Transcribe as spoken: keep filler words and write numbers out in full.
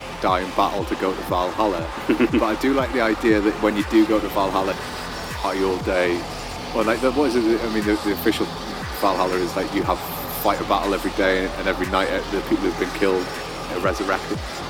die in battle to go to Valhalla. But I do like the idea that when you do go to Valhalla, party all day, or like the, what is it? I mean, the, the official Valhalla is like you have fight a battle every day and every night. The people who've been killed are resurrected.